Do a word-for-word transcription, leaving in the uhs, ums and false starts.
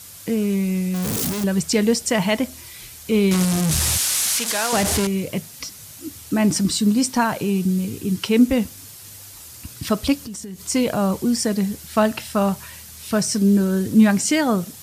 øh, eller hvis de har lyst til at have det. Øh, det gør jo, at, øh, at man som journalist har en, en kæmpe forpligtelse til at udsætte folk for, for sådan noget nuanceret